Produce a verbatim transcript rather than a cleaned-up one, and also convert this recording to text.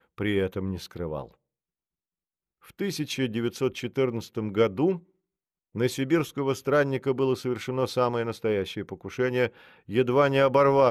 при этом не скрывал. В тысяча девятьсот четырнадцатом году на сибирского странника было совершено самое настоящее покушение, едва не оборвав